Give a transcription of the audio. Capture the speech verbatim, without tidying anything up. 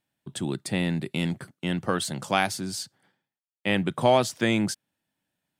to attend in in-person classes. And because things